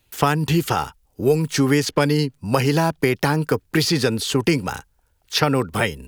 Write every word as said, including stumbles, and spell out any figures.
फान्टिफा Wongchuvej पनि महिला petanque precision सुटिङमा छनोट भइन्।